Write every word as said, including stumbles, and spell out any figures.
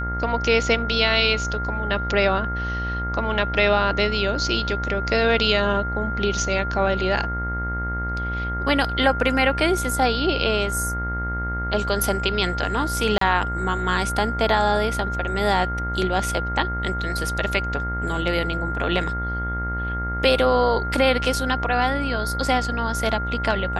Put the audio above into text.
como que se envía esto como una prueba, como una prueba de Dios y yo creo que debería cumplirse a cabalidad. Bueno, lo primero que dices ahí es el consentimiento, ¿no? Si la mamá está enterada de esa enfermedad y lo acepta, entonces perfecto, no le veo ningún problema. Pero creer que es una prueba de Dios, o sea, eso no va a ser aplicable para